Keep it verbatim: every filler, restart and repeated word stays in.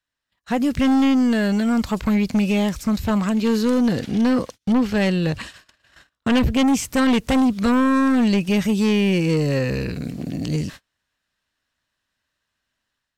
Radio Pleine Lune, quatre-vingt-treize virgule huit mégahertz, on ferme Radio Zone, nos nouvelles. En Afghanistan, les talibans, les guerriers, euh, les